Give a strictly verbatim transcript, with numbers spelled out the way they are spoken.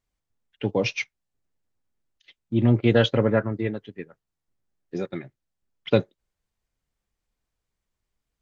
que tu gostes e nunca irás trabalhar num dia na tua vida. Exatamente. Portanto,